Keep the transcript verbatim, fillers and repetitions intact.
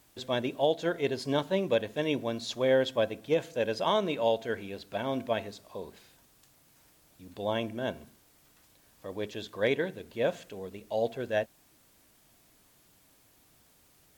by the altar, it is nothing, but if anyone swears by the gift that is on the altar, he is bound by his oath. You blind men, for which is greater, the gift or the altar that